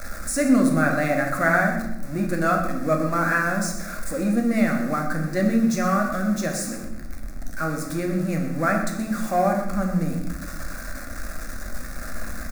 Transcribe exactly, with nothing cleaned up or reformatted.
"Signals, my lad," I cried, leaping up and rubbing my eyes, for even now, while condemning John unjustly, I was giving him right to be hard upon me.